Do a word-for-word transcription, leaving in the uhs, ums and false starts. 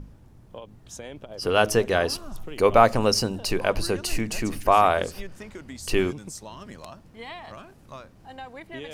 So that's it, guys. Go back and listen to episode two twenty-five to... Yeah. I know, we've never